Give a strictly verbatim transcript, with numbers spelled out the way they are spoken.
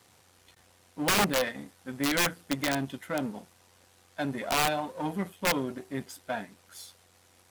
One day the earth began to tremble, and the Isle overflowed its banks.